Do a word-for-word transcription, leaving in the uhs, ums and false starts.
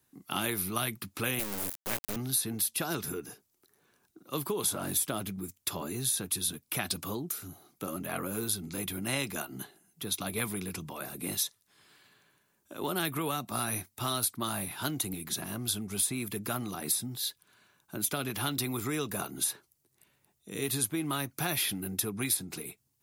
I've liked playing with weapons since childhood. Of course, I started with toys such as a catapult, bow and arrows, and later an air gun, just like every little boy, I guess. When I grew up, I passed my hunting exams and received a gun license and started hunting with real guns. It has been my passion until recently.